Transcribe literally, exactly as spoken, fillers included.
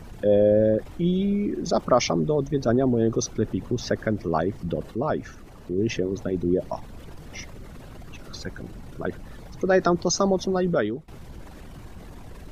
I zapraszam do odwiedzania mojego sklepiku second life dot life, który się znajduje... O, Second Life. Sprzedaję tam to samo co na eBayu.